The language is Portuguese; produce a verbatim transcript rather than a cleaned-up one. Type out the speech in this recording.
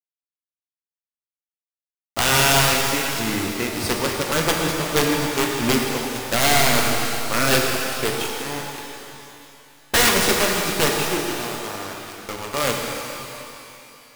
Ah, entendi, entendi. Você gosta mais da questão do livro comunicado, mais quietinho. É, você pode me quietinho, meu nome?